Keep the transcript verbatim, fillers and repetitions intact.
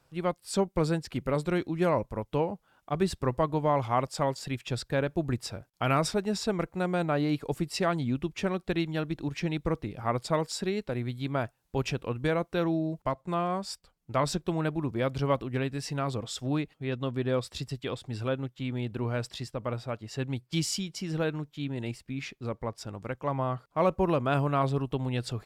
dívat, co plzeňský Prazdroj udělal proto, aby zpropagoval hard seltzery v České republice. A následně se mrkneme na jejich oficiální YouTube channel, který měl být určený pro ty hard seltzery. Tady vidíme počet odběratelů, patnáct. Dál se k tomu nebudu vyjadřovat, udělejte si názor svůj. Jedno video s třiceti osmi zhlédnutími, druhé s tři sta padesáti sedmi tisíci zhlédnutími, nejspíš zaplaceno v reklamách, ale podle mého názoru tomu něco